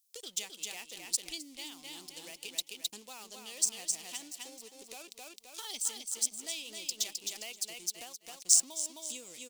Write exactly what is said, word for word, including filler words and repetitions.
Little Jackie Gaffin was pinned down under the wreckage, and while the nurse had her hands full with the goat, Hyacinth was laying into Jackie's legs with his belt like a small fury.